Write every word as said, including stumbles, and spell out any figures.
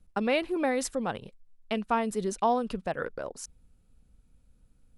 A man who marries for money and finds it is all in Confederate bills.